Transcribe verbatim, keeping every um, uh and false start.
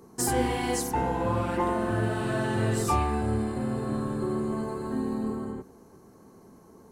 Borders you.